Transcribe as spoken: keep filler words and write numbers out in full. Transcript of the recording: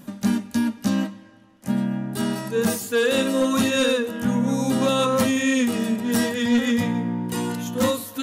Te se moje ljubavi, što